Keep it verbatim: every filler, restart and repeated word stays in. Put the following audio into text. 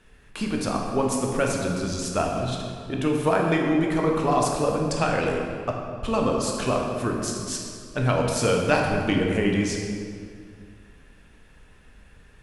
Keep it up once the precedent is established, until finally it will become a class club entirely, a plumbers' club, for instance. And how absurd that would be in Hades.